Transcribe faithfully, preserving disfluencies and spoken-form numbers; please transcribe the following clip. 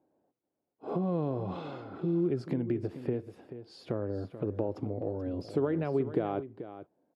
Oh, who is going to be the fifth starter for the Baltimore Orioles? So right now we've got